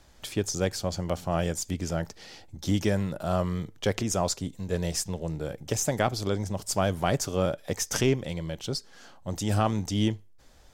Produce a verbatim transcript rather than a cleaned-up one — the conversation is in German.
vier zu sechs Hossein Bafar jetzt, wie gesagt, gegen ähm, Jack Lisowski in der nächsten Runde. Gestern gab es allerdings noch zwei weitere extrem enge Matches und die haben die